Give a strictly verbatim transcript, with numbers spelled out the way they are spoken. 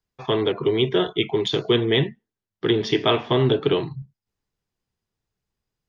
font de cromita i, conseqüentment, principal font de crom.